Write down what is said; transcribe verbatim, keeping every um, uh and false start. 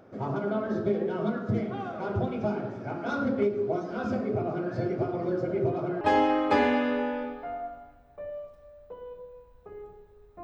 one hundred dollars bid, now one hundred ten, now twenty-five, now fifty, now seventy-five, one hundred seventy-five, one hundred seventy-five, one hundred.